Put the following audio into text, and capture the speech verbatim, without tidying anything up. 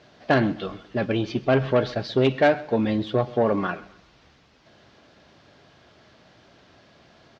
Tanto, la principal fuerza sueca comenzó a formar.